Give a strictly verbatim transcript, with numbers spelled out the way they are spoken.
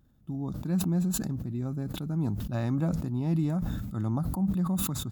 Tuvo tres meses en periodo de tratamiento. La hembra tenía heridas, pero lo más complejo fue su